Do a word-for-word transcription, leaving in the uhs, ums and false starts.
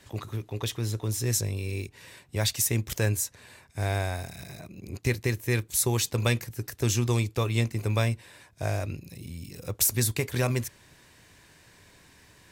com que, com que as coisas acontecessem, e, e acho que isso é importante. Uh, ter, ter, ter pessoas também que te, que te ajudam e te orientem também uh, e a perceberes o que é que realmente